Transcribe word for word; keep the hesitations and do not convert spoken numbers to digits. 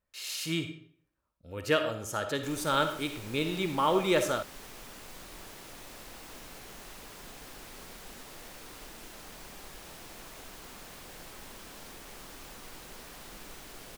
शी, म्हज्या अनसाच्या ज्युसांत एक मेल्ली मावली आसा.